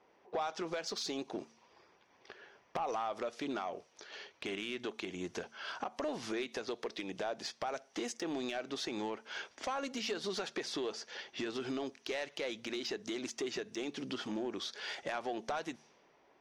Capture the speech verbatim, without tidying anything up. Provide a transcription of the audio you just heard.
quatro, verso cinco. Palavra final. Querido, querida, aproveite as oportunidades para testemunhar do Senhor. Fale de Jesus às pessoas. Jesus não quer que a igreja dele esteja dentro dos muros. É a vontade